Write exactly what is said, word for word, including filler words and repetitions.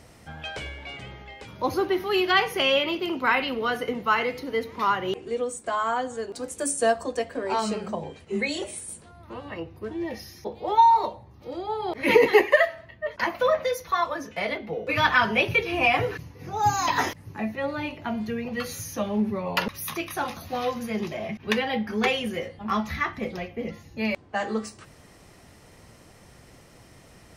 Also, before you guys say anything, Bridie was invited to this party. Little stars and what's the circle decoration um, called? Wreaths? Oh my goodness. Oh! Oh! I thought this part was edible. We got our naked ham. I feel like I'm doing this so wrong. Stick some cloves in there. We're gonna glaze it. I'll tap it like this. Yeah, that looks